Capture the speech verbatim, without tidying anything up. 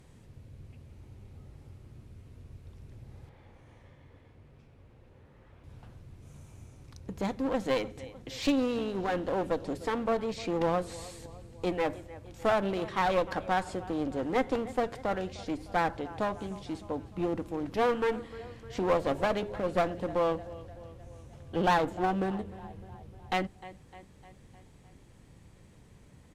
That was it. She went over to somebody. She was in a fairly higher capacity in the netting factory. She started talking. She spoke beautiful German. She was a very presentable, live woman. And